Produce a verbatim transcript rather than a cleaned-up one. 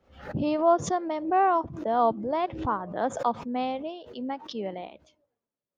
He was a member of the Oblate Fathers of Mary Immaculate.